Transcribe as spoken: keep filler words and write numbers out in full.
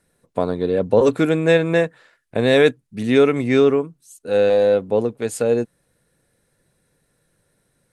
bana göre. Ya balık ürünlerini hani evet biliyorum, yiyorum. Ee, balık vesaire